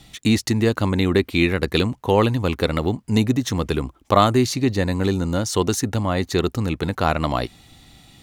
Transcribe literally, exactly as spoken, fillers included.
East India കമ്പനിയുടെ കീഴടക്കലും കോളനിവൽക്കരണവും നികുതി ചുമത്തലും പ്രാദേശിക ജനങ്ങളിൽ നിന്ന് സ്വതസിദ്ധമായ ചെറുത്തുനിൽപ്പിന് കാരണമായി.